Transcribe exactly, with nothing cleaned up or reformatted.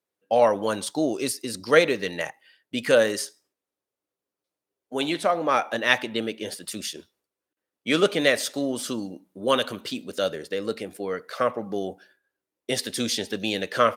are one school. It's, it's greater than that, because when you're talking about an academic institution, you're looking at schools who want to compete with others. They're looking for comparable institutions to be in the conference